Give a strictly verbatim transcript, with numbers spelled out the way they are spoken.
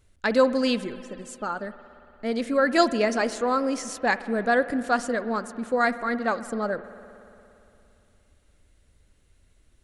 "I don't believe you," said his father, "and if you are guilty, as I strongly suspect, you had better confess it at once before I find it out in some other